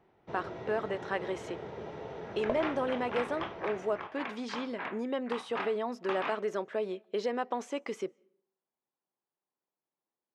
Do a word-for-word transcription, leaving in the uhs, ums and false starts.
par peur d'être agressés. Et même dans les magasins, on voit peu de vigiles, ni même de surveillance de la part des employés. Et j'aime à penser que c'est